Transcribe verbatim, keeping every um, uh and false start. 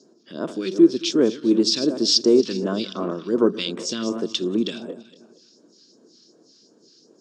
Halfway through the trip, we decided to stay the night on a riverbank south of Toledo.